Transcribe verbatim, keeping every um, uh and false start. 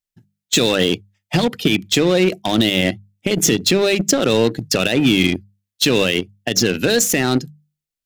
Joy. Help keep Joy on air. Head to joy dot org dot a u. Joy, a diverse sound